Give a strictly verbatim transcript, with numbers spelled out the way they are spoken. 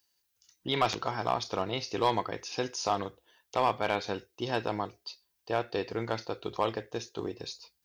Viimasel kahel aastal on Eesti Loomakaitse Selts saanud tavapäraselt tihedamalt teateid rõngastatud valgetest tuvidest.